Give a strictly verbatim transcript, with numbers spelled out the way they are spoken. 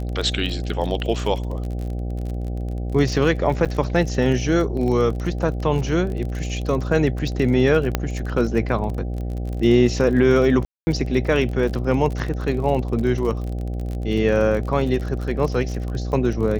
parce qu'ils étaient vraiment trop forts, quoi. Oui, c'est vrai qu'en fait, Fortnite, c'est un jeu où euh, plus t'as de temps de jeu, et plus tu t'entraînes, et plus t'es meilleur, et plus tu creuses l'écart, en fait. Et, ça, le, et le problème, c'est que l'écart, il peut être vraiment très très grand entre deux joueurs. Et euh, quand il est très très grand, c'est vrai que c'est frustrant de jouer avec.